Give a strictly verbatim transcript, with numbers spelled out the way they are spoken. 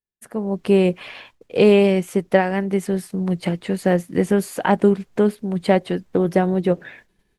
Es como que eh, se tragan de esos muchachos, as- de esos adultos muchachos, los llamo yo,